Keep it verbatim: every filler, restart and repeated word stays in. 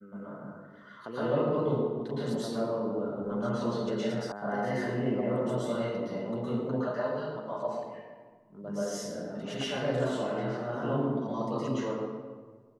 خلّي خلّي بالك بالك برضه برضه وجود المستوى المستوى و والمنافسة والمنافسة وسط وسط الشركة الشركة ساعات ساعات هيخلّي هيخلّي اللعيبة اللعيبة نفسهم إيه، ت ممكن ممكن ممكن كجودة هُم أفضل يعني، بس بس ما فيش ما فيش حاجة حاجة ينافسوا ينافسوا عليها، عليها، فخلّيهم فخلّيهم مهبّطين مهبّطين شوية. شوية.